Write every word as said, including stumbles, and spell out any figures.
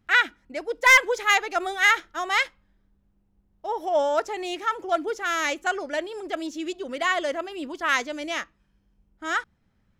อ่ะเดี๋ยวกูจ้างผู้ชายไปกับมึงอะเอาไหมโอ้โหชะนีข้ามครวญผู้ชายสรุปแล้วนี่มึงจะมีชีวิตอยู่ไม่ได้เลยถ้าไม่มีผู้ชายใช่ไหมเนี่ยฮะ